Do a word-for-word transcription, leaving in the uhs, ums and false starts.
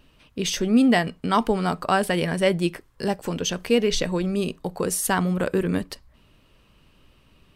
és hogy minden napomnak az legyen az egyik legfontosabb kérdése, hogy mi okoz számomra örömöt.